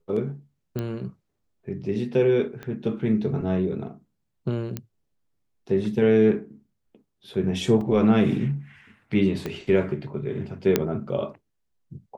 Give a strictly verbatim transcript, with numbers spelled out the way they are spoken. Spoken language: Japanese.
うん、でデジタルフットプリントがないような、うん。デジタル、そういうね、証拠がないビジネスを開くってことでね、例えばなんか、